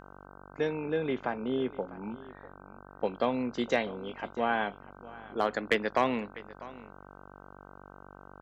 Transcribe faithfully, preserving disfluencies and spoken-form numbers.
เรื่องเรื่องรีฟันนี่ผมผมต้องชี้แจงอย่างนี้ครับว่าเราจำเป็นจะต้อง